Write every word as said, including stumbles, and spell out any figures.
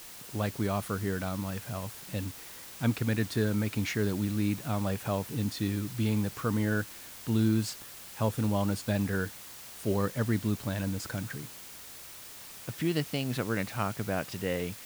like we offer here at OnLife Health. And I'm committed to making sure that we lead OnLife Health into being the premier Blues health and wellness vendor for every Blue plan in this country. A few of the things that we're going to talk about today